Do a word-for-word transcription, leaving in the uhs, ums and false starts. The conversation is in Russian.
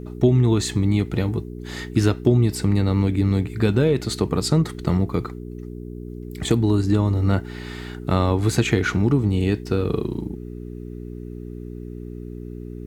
запомнилось мне прям вот и запомнится мне на многие-многие года, это сто процентов, потому как все было сделано на э, высочайшем уровне, и это